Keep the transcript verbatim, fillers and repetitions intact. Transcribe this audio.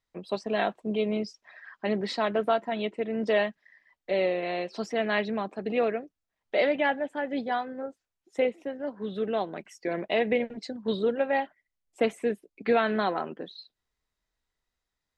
Sosyal hayatım geniş. Hani, dışarıda zaten yeterince, eee, sosyal enerjimi atabiliyorum ve eve geldiğimde sadece yalnız, sessiz ve huzurlu olmak istiyorum. Ev benim için huzurlu ve sessiz, güvenli alandır.